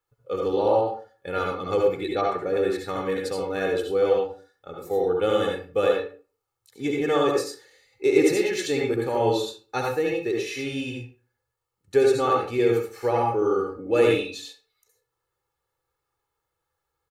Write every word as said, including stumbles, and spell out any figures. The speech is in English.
of the law, and I'm, I'm hoping to get Doctor Bailey's comments on that as well uh, before we're done. But you, you know, it's it's interesting because I think that she does not give proper weight